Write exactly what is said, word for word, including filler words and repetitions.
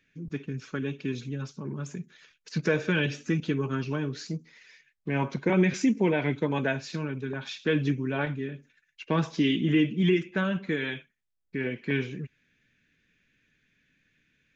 de Ken Follett que je lis en ce moment. C'est c'est tout à fait un style qui me rejoint aussi. Mais en tout cas, merci pour la recommandation là, de l'archipel du Goulag. Euh, Je pense qu'il est, il est, il est temps que, que, que je,